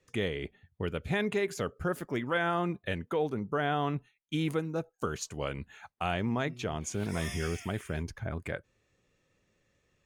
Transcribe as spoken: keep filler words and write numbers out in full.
risque, where the pancakes are perfectly round and golden brown, even the first one. I'm Mike Johnson, and I'm here with my friend Kyle Getz.